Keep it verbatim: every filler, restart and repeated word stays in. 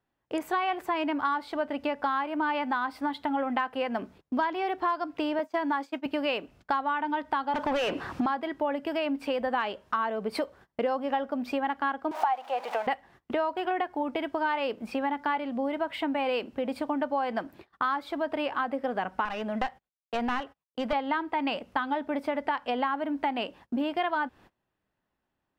Israel സൈന്യം ആശുപത്രിക്ക് കാര്യമായ നാശനഷ്ടങ്ങൾ ഉണ്ടാക്കിയെന്നും വലിയൊരു ഭാഗം തീവച്ച് നശിപ്പിക്കുകയും കവാടങ്ങൾ തകർക്കുകയും മതിൽ പൊളിക്കുകയും ചെയ്തതായി ആരോപിച്ചു. രോഗികൾക്കും ജീവനക്കാർക്കും പരിക്കേറ്റിട്ടുണ്ട്. രോഗികളുടെ കൂട്ടിരിപ്പുകാരെയും ജീവനക്കാരിൽ ഭൂരിപക്ഷം പേരെയും പിടിച്ചുകൊണ്ടുപോയെന്നും ആശുപത്രി അധികൃതർ പറയുന്നുണ്ട്. എന്നാൽ ഇതെല്ലാം തന്നെ തങ്ങൾ പിടിച്ചെടുത്ത എല്ലാവരും തന്നെ ഭീകരവാദ